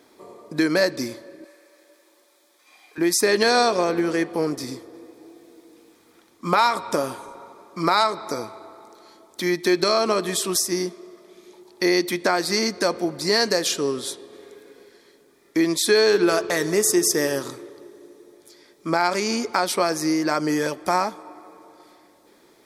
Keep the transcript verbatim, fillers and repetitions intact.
de m'aider. Le Seigneur lui répondit, Marthe, Marthe, tu te donnes du souci et tu t'agites pour bien des choses. Une seule est nécessaire. Marie a choisi la meilleure part